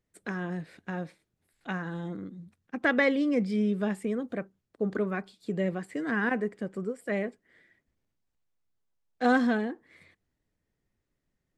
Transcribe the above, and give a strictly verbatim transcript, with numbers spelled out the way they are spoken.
a, a, a, a tabelinha de vacina para comprovar que Kida é vacinada, que tá tudo certo. Aham.